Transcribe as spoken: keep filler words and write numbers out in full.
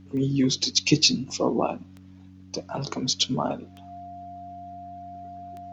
We used its kitchen for a while, the alchemist smiled.